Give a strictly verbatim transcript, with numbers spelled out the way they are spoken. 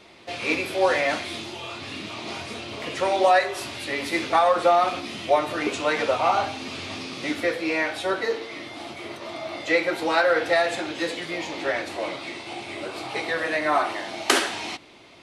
eighty-four amps. Control lights, so you can see the power's on, one for each leg of the hot. New fifty amp circuit. Jacob's ladder attached to the distribution transformer. Let's kick everything on here.